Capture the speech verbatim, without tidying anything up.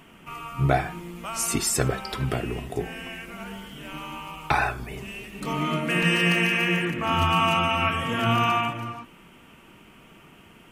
basisa batumba longo. Amen.